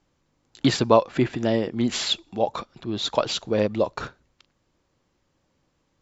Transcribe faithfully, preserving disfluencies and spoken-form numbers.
it's about fifty nine minutes' walk to Scotts Square Block